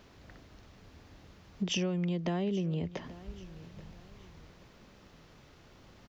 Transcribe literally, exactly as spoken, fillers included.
джой мне да или нет